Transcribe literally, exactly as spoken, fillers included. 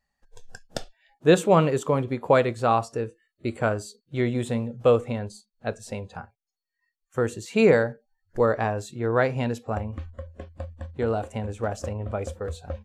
This one is going to be quite exhaustive because you're using both hands at the same time. Versus here, whereas your right hand is playing, your left hand is resting, and vice versa.